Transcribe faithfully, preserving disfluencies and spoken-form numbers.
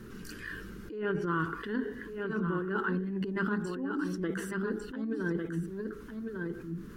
Er sagte, er wolle einen Generationswechsel einleiten.